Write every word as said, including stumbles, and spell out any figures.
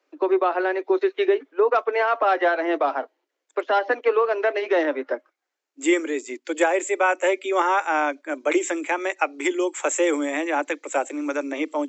को भी बाहर लाने की कोशिश की गई, लोग अपने आप आ जा रहे हैं बाहर, प्रशासन के लोग अंदर नहीं गए हैं अभी तक। जी अमरीश जी, तो जाहिर सी बात है कि वहाँ बड़ी संख्या में अब भी लोग फंसे हुए हैं जहाँ तक प्रशासनिक मदद नहीं पहुँच